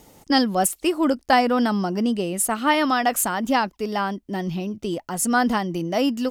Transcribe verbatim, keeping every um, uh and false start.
ನಲ್ ವಸತಿ ಹುಡುಕ್ತಾ ಇರೋ ನಮ್ ಮಗನಿಗೆ ಸಹಾಯ ಮಾಡಕ್ ಸಾಧ್ಯ ಆಗ್ತಿಲ್ಲ ಅಂತ್ ನನ್ ಹೆಂಡ್ತಿ ಅಸಮಾಧಾನದಿಂದ ಇದ್ಲು.